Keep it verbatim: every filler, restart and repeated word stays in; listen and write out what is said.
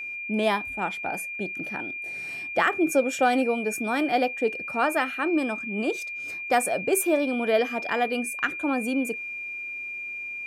mehr Fahrspaß bieten kann. Daten zur Beschleunigung des neuen Electric Corsa haben wir noch nicht. Das bisherige Modell hat allerdings acht Komma sieben Sekunden